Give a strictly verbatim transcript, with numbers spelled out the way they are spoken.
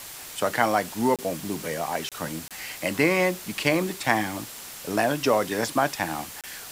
So I kind of like grew up on Blue Bell ice cream. And then you came to town, Atlanta, Georgia, that's my town.